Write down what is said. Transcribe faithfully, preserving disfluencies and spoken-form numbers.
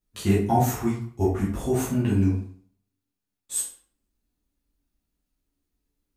qui est enfoui au plus profond de nous.